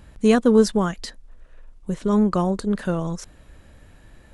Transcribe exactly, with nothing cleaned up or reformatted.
The other was white, with long golden curls.